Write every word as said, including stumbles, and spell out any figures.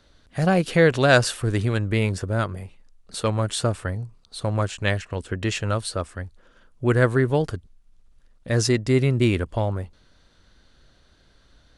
Had I cared less for the human beings about me, so much suffering, so much national tradition of suffering, would have revolted, as it did indeed appall me.